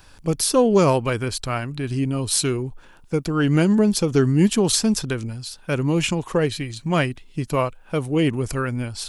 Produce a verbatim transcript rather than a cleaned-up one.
But so well by this time did he know Sue that the remembrance of their mutual sensitiveness at emotional crises might, he thought, have weighed with her in this.